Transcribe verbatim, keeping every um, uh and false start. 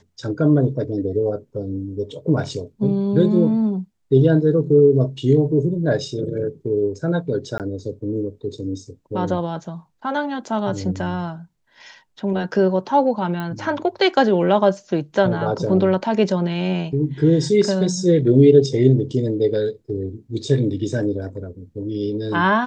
잠깐만 있다 그냥 내려왔던 게 조금 아쉬웠고, 그래도 음, 얘기한 대로 그 막 비 오고 흐린 날씨를 그 산악열차 안에서 보는 것도 맞아, 재밌었고, 맞아. 산악열차가 음, 진짜 정말 그거 타고 가면 산 음, 꼭대기까지 올라갈 수 어, 있잖아. 그 맞아. 곤돌라 타기 전에. 그, 그 스위스 그, 패스의 묘미를 제일 느끼는 데가 그 무체린 느기산이라 하더라고. 거기는 아,